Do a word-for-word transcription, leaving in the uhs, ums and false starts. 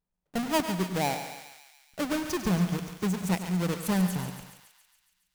And how does it work? A weighted blanket is exactly what it sounds like.